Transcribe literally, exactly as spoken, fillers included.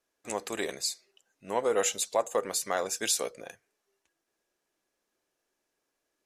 No turienes. Novērošanas platforma Smailis virsotnē.